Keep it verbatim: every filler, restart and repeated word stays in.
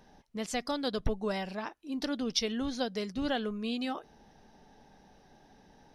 Nel secondo dopoguerra introduce l'uso del duralluminio